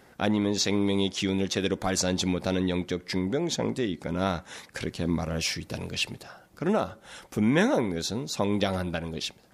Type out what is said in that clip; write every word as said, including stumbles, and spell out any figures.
아니면 생명의 기운을 제대로 발산하지 못하는 영적 중병 상태에 있거나 그렇게 말할 수 있다는 것입니다. 그러나 분명한 것은 성장한다는 것입니다.